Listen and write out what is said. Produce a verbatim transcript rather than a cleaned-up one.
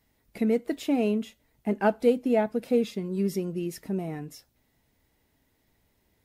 Commit the change and update the application using these commands.